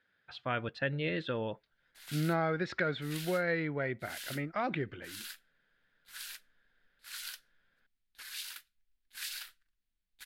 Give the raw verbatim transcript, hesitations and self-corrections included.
last five or ten years, or? No, this goes way, way back. I mean, arguably,